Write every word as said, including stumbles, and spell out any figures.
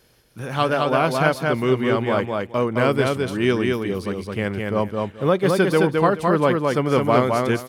How that, how that last, last half of the movie, movie I'm, like, I'm like, oh, now, oh, this, now this really, really feels, feels like a canon film. film. And like, like I said, I said there, there were parts where like some of the violence did